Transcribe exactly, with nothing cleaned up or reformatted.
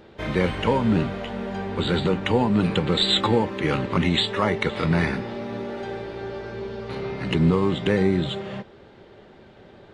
Their torment was as the torment of a scorpion when he striketh a man. And in those days